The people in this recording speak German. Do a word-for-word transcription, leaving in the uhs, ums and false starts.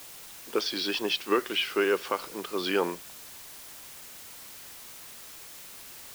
dass sie sich nicht wirklich für ihr Fach interessieren.